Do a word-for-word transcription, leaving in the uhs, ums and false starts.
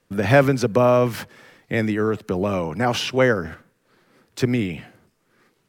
the heavens above and the earth below. Now swear to me